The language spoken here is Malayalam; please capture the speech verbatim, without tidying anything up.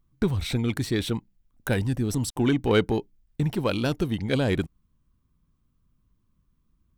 എട്ട് വർഷങ്ങൾക്ക് ശേഷം കഴിഞ്ഞ ദിവസം സ്കൂളിൽ പോയപ്പോ എനിക്ക് വല്ലാത്ത വിങ്ങലായിരുന്നു.